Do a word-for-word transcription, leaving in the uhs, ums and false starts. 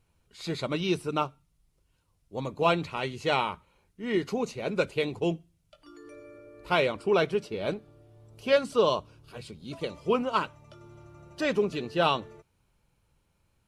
是什么意思呢？我们观察一下日出前的天空。太阳出来之前，天色还是一片昏暗，这种景象